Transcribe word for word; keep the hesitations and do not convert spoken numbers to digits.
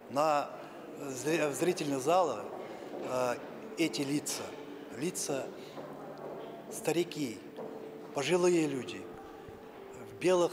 На зрительных залах эти лица, лица старики, пожилые люди в белых